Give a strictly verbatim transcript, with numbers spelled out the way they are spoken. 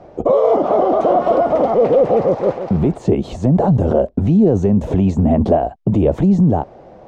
Witzig sind andere. Wir sind Fliesenhändler. Der Fliesenladen.